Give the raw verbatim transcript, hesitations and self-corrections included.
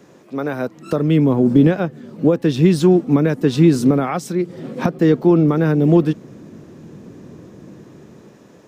معناها ترميمه وبناءه وتجهيزه معناها تجهيز معناها عصري حتى يكون معناها نموذج